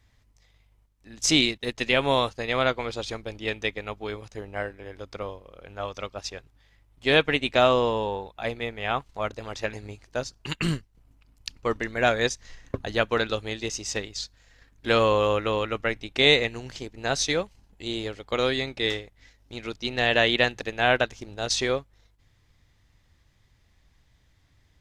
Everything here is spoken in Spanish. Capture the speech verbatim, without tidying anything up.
Sí, eh, teníamos, teníamos la conversación pendiente que no pudimos terminar en el otro, en la otra ocasión. Yo he practicado M M A o artes marciales mixtas por primera vez allá por el dos mil dieciséis. Lo, lo, lo practiqué en un gimnasio y recuerdo bien que mi rutina era ir a entrenar al gimnasio.